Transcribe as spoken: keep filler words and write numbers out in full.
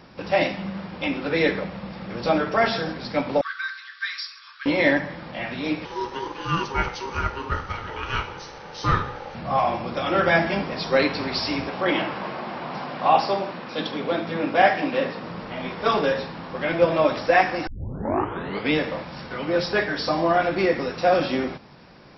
the tank into the vehicle. If it's under pressure, it's going to blow right back in your face in the air, and the um, with the under vacuum, it's ready to receive the Freon. Also, since we went through and vacuumed it and we filled it, we're going to be able to know exactly the vehicle. There will be a sticker somewhere on the vehicle that tells you